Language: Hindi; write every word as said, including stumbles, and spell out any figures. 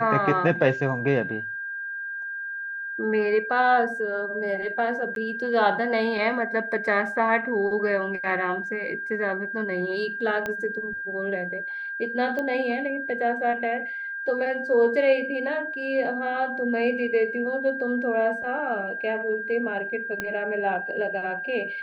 तो कितने हाँ। पैसे होंगे अभी? मेरे पास मेरे पास अभी तो ज्यादा नहीं है, मतलब पचास साठ हो गए होंगे आराम से, इससे ज्यादा तो नहीं है। एक लाख जैसे तुम बोल रहे थे, इतना तो नहीं है, लेकिन पचास साठ है। तो मैं सोच रही थी ना कि हाँ तुम्हें ही दे देती हूँ, तो तुम थोड़ा सा क्या बोलते, मार्केट वगैरह में ला लगा के